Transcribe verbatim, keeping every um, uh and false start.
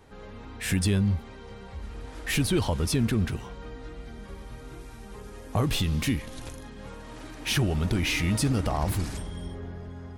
时间是最好的见证者，而品质是我们对时间的答复。